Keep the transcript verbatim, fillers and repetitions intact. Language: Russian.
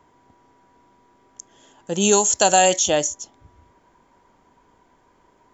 рио вторая часть